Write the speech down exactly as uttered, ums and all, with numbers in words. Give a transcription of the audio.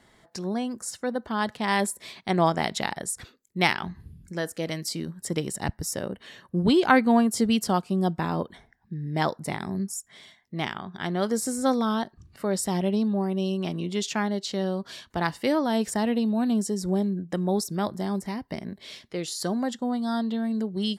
links for the podcast and all that jazz. Now, let's get into today's episode. We are going to be talking about meltdowns. Now, I know this is a lot for a Saturday morning and you're just trying to chill, but I feel like Saturday mornings is when the most meltdowns happen. There's so much going on during the week